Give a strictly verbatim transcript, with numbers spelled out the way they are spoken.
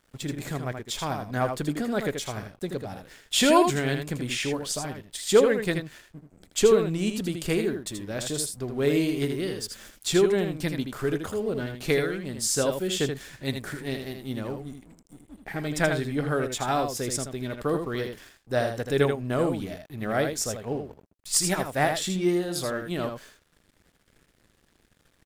want you to become like a child. Now, to become like a child, think about it. Children can be short-sighted. Children can, children need to be catered to. That's just the way it is. Children can be critical and uncaring and selfish and, and, and you know, how many times have you heard a child say something inappropriate that, that they don't know yet? And you're right, it's like, oh, see how fat she is? Or, you know,